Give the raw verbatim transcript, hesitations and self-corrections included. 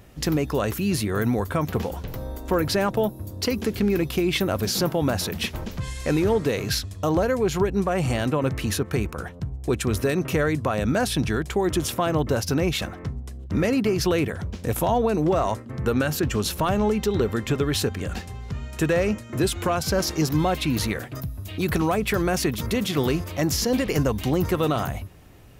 to make life easier and more comfortable. For example, take the communication of a simple message. In the old days, a letter was written by hand on a piece of paper, which was then carried by a messenger towards its final destination. Many days later, if all went well, the message was finally delivered to the recipient. Today, this process is much easier. You can write your message digitally and send it in the blink of an eye.